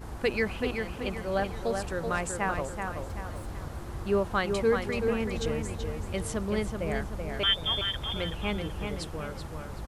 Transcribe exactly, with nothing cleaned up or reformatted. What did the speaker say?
Put your hand your into the left holster of my saddle. You will find two or three bandages and some lint there. Come in handy for this work.